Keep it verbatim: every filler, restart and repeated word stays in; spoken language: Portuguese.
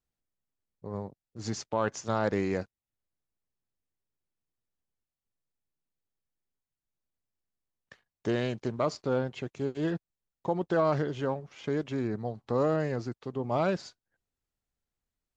o- os esportes na areia. Tem, tem bastante aqui. Como tem uma região cheia de montanhas e tudo mais,